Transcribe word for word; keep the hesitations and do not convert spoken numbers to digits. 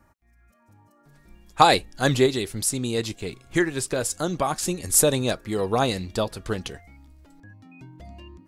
Hi, I'm J J from See Me Educate, here to discuss unboxing and setting up your Orion Delta printer.